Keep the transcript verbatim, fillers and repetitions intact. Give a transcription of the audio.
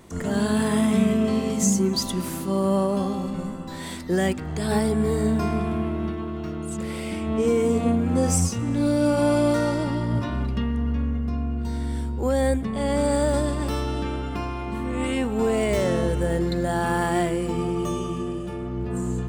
Sky seems to fall like diamonds in the snow when everywhere the lights